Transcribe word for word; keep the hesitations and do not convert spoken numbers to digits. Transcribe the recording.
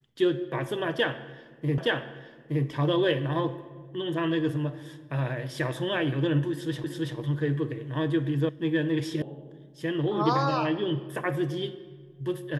就把芝麻酱你酱你调到位，然后弄上那个什么呃小葱啊，有的人不吃不吃小葱可以不给，然后就比如说那个那个咸咸萝卜就给它用榨汁机不呃